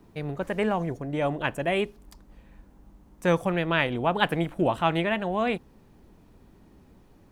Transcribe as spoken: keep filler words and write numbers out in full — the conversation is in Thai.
เอ้มึงก็จะได้ลองอยู่คนเดียวมึงอาจจะได้เจอคนใหม่ๆหรือว่ามึงอาจจะมีผัวคราวนี้ก็ได้นะเว้ย